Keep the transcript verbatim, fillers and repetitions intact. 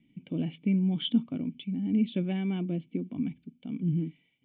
ezt én most akarom csinálni, és a Velmában ezt jobban meg tudtam uh-huh.